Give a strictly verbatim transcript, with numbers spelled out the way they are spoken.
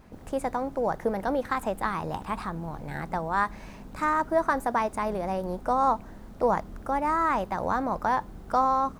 ที่จะต้องตรวจคือมันก็มีค่าใช้จ่ายแหละถ้าทำหมอนะแต่ว่าถ้าเพื่อความสบายใจหรืออะไรอย่างนี้ก็ตรวจก็ได้แต่ว่าหมอก็ก็